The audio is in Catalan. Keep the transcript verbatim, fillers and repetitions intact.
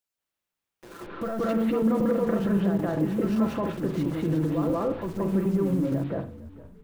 Però si el nombre dels representants és no sols petit sinó igual, el perill augmenta.